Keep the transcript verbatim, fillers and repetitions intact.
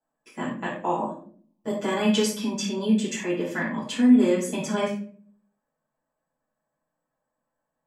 them at all. But then I just continued to try different alternatives until I